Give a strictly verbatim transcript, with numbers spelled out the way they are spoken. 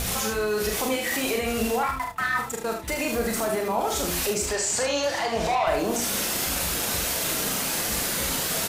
De, du premier cri et les mois terrible du troisième manche. Is the seal and bind.